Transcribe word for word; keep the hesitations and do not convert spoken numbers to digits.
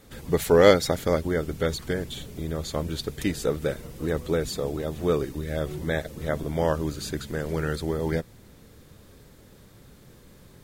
But for us, I feel like we have the best bench, you know, so I'm just a piece of that. We have Bledsoe, we have Willie, we have Matt, we have Lamar, who was a six-man winner as well. We have